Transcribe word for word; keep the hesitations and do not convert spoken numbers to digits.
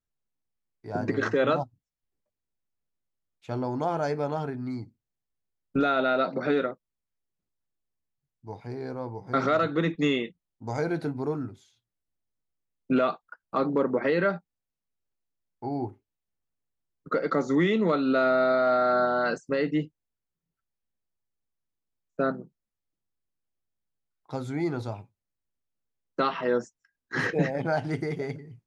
يعني اديك مش نهر. اختيارات. عشان لو نهر هيبقى نهر النيل. لا لا لا، بحيرة. بحيرة بحيرة. اخيرك بين اتنين. بحيرة البرولوس. لا. اكبر بحيرة. قول. ك- قزوين ولا اسمها ايه دي؟ استنى. قزوين يا صاحبي. صح يا اسطى. عيب عليك.